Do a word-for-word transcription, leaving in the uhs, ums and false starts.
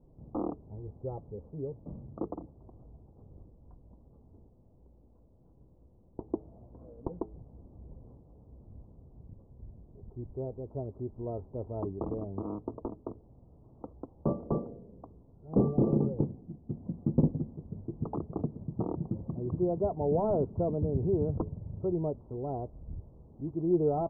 I just dropped the seal. Keep that, that kind of keeps a lot of stuff out of your bearings. Now you see I got my wires coming in here pretty much select. You could either operate